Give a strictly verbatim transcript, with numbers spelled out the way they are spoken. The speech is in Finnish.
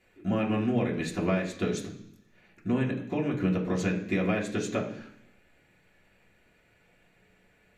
maailman nuorimmista väestöistä. Noin kolmekymmentä prosenttia väestöstä